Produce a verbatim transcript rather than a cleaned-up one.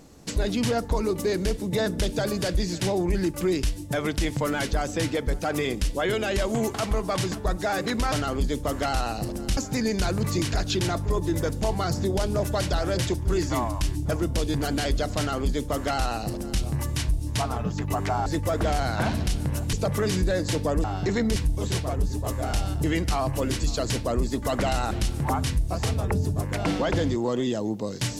Nigeria call obey, make we get better leader. This is what we really pray. Everything for Nigeria, say get better name. Wayona Yawu, Amroba Bizikwaga, Bimana Bizikwaga. Still in a looting, catching a probing, the poor man still one offer direct to prison. No. Everybody in Nigeria, Fana Bizikwaga. Fana Bizikwaga. Mister President, Soparu. Even me, Soparu Zikwaga. Even our politicians, Soparu Zikwaga. Why then they worry Yahoo boys?